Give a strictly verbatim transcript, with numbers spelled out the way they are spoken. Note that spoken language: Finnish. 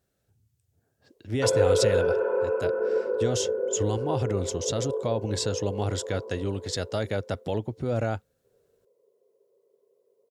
Viestihän on selvä, että jos sulla on mahdollisuus, sä asut kaupungissa ja sulla on mahdollisuus käyttää julkisia tai käyttää polkupyörää,